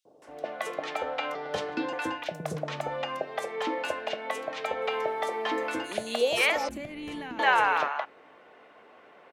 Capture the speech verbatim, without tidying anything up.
Yes, Terila.